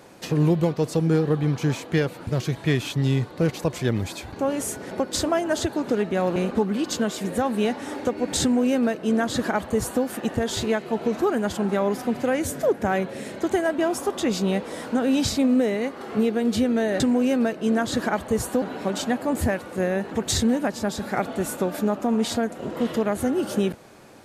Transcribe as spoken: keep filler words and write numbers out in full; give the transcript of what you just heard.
Lubią to, co my robimy, czyli śpiew naszych pieśni. To jest ta przyjemność. To jest podtrzymanie naszej kultury białowej. Publiczność, widzowie, to podtrzymujemy i naszych artystów, i też jako kulturę naszą białoruską, która jest tutaj, tutaj na Białostoczyźnie. No i jeśli my nie będziemy, podtrzymujemy i naszych artystów, chodzić na koncerty, podtrzymywać naszych artystów, no to myślę, kultura zaniknie.